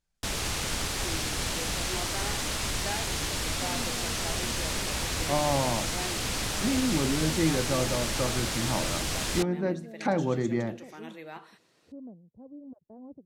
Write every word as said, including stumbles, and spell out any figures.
哦，哎，我觉得这个倒倒倒是挺好的，因为在泰国这边。คือเหมือนถ้าวิ่งแบบแป้งรู้สึก